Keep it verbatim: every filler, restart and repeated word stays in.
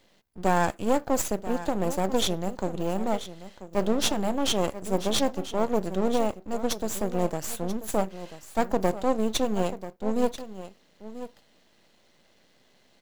da iako se pri tome zadrži neko vrijeme, da duša ne može zadržati pogled dulje nego što se gleda sunce, tako da to viđenje uvijek